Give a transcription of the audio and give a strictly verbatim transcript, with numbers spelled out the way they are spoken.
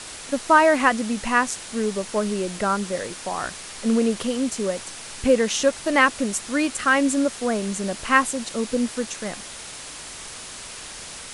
The fire had to be passed through before he had gone very far, and when he came to it, Peter shook the napkins three times in the flames, and a passage opened for Trim.